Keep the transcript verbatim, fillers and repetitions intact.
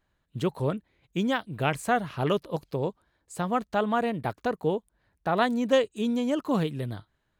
ᱡᱚᱠᱷᱚᱱ ᱤᱧᱟᱹᱜ ᱜᱟᱨᱥᱟᱨ ᱦᱟᱞᱚᱛ ᱚᱠᱛᱚ ᱥᱟᱣᱟᱨ ᱛᱟᱞᱢᱟ ᱨᱮᱱ ᱰᱟᱠᱛᱟᱨ ᱠᱚ ᱛᱟᱞᱟ ᱧᱤᱫᱟᱹ ᱤᱧ ᱧᱮᱧᱮᱞ ᱠᱚ ᱦᱮᱡ ᱞᱮᱱᱟ ᱾